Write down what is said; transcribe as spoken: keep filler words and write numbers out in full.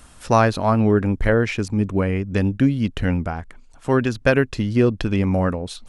flies onward and perishes midway, then do ye turn back. For it is better to yield to the immortals,